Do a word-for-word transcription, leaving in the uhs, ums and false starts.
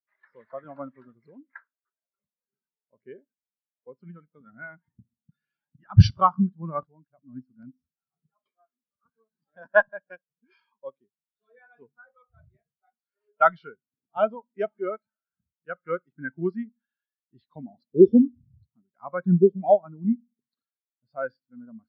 So, starting off meine Präsentation. Okay. Wolltest du nicht noch nicht sagen? Die Absprachen mit Moderatoren klappen noch nicht so ganz. Okay. So. Dankeschön. Also, ihr habt gehört, ihr habt gehört, ich bin der Kursi. Ich komme aus Bochum. Also ich arbeite in Bochum auch an der Uni. Das heißt, wenn wir da mal